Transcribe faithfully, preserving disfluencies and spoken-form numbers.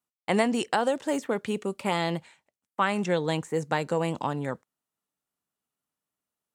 And then the other place where people can find your links is by going on your